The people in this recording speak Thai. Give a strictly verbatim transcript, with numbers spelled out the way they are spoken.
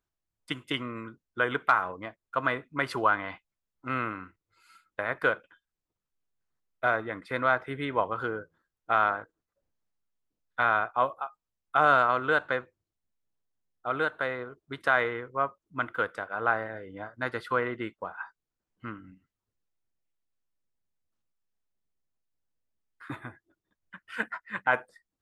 จริงๆเลยหรือเปล่าเนี่ยก็ไม่ไม่ชัวร์ไงอืมแต่ถ้าเกิดเอ่ออย่างเช่นว่าที่พี่บอกก็คืออ่าอ่าเอาเอาเออเอาเลือดไปเอาเลือดไปวิจัยว่ามันเกิดจากอะไรอะไรอย่างเงี้ยน่าจะช่วยได้ดีกว่าอืม อาจ